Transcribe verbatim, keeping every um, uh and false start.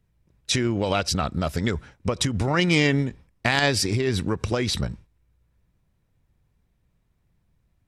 to, well, that's not nothing new, but to bring in as his replacement